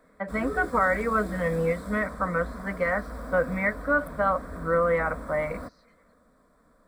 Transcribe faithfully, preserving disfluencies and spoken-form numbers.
I think the party was an amusement for most of the guests, but Mirka felt really out of place.